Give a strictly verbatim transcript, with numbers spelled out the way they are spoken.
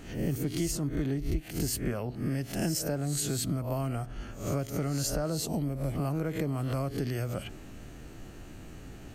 en verkies om politiek te speel met instellings soos Mbana, wat veronderstel is om 'n belangrike mandaat te lewer.